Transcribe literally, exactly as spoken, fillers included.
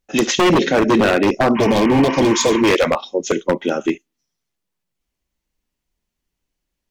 li tnejn il-kardinali għandhom għajnuna tal-infermiera magħhom fil-konklavi.